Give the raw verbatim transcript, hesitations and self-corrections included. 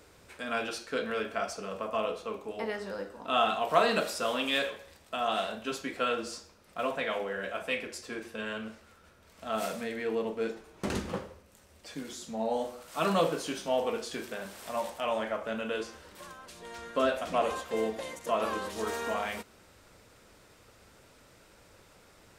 and I just couldn't really pass it up. I thought it was so cool. It is really cool. Uh, I'll probably end up selling it uh, just because I don't think I'll wear it. I think it's too thin, uh, maybe a little bit too small. I don't know if it's too small, but it's too thin. I don't, I don't like how thin it is. But I thought it was cool. Thought it was worth buying.